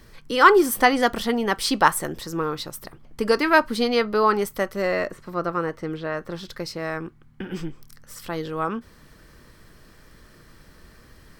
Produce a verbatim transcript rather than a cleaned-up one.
I oni zostali zaproszeni na psi basen przez moją siostrę. Tygodniowe opóźnienie było niestety spowodowane tym, że troszeczkę się sfrajżyłam.